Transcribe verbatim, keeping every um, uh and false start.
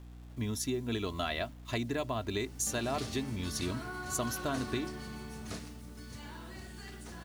മ്യൂസിയങ്ങളിലൊന്നായ ഹൈദരാബാദിലെ Salaar Jung museum സംസ്ഥാനത്തെ